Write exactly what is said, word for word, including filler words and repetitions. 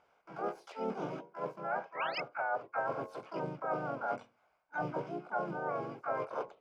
This treaty does not ratify our Supreme Parliament, and the people move voted.